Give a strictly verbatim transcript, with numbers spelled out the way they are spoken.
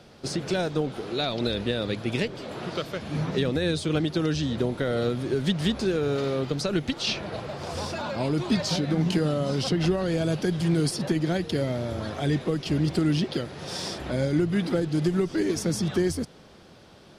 Cyclade, donc là on est bien avec des Grecs. Tout à fait. Et on est sur la mythologie. Donc euh, vite, vite, euh, comme ça, le pitch. Alors le pitch, donc euh, chaque joueur est à la tête d'une cité grecque euh, à l'époque mythologique. Euh, le but va être de développer sa cité.